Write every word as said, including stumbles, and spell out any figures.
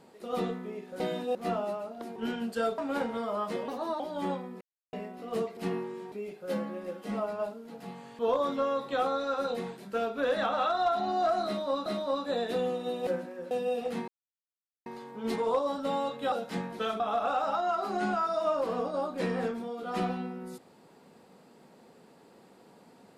तो भी है बार जब मनाओगे तो भी हर बार बोलो क्या तब आओगे बोलो क्या तब आओगे मोरा